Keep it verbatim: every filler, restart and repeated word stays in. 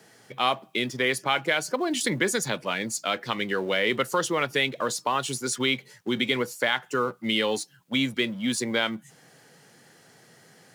Up in today's podcast, a couple interesting business headlines uh, coming your way. But first, we want to thank our sponsors this week. We begin with Factor Meals. We've been using them